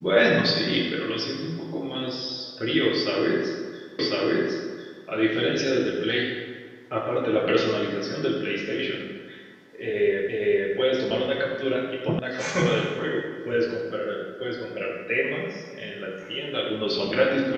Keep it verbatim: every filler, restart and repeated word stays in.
Bueno, sí, pero lo siento un poco más frío, ¿sabes? ¿Sabes? A diferencia del de Play. Aparte, la personalización del PlayStation. Eh, eh, puedes tomar una captura y poner una captura del juego. Puedes comprar, puedes comprar temas en la tienda, algunos son gratis.